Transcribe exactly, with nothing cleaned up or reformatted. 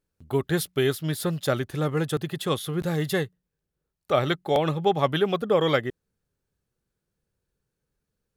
ଗୋଟେ space mission ଚାଲିଥିଲା ବେଳେ ଯଦି କିଛି ଅସୁବିଧା ହେଇଯାଏ, ତା'ହେଲେ କ'ଣ ହବ ଭାବିଲେ ମତେ ଡର ଲାଗେ ।